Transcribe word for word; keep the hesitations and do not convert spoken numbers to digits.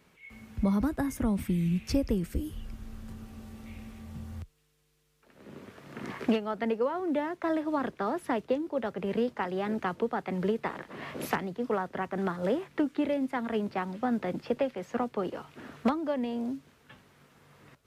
Muhammad Asrofi, C T V. Gengoten iki wae kalih warta saking Kutha Kediri kalian Kabupaten Blitar. Saniki kula aturaken malih dugi rencang-rencang wonten C T V Surabaya. Monggo ning